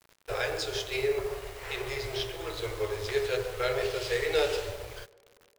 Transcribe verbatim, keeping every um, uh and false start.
einzustehen, in diesen Stuhl symbolisiert hat, weil mich das erinnert